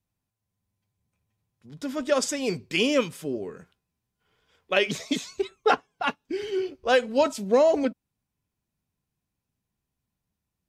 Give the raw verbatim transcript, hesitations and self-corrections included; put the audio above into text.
What the fuck y'all saying damn for? Like, like what's wrong with